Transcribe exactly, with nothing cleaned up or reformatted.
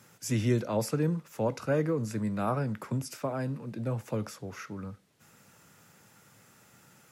Sie hielt außerdem Vorträge und Seminare in Kunstvereinen und in der Volkshochschule.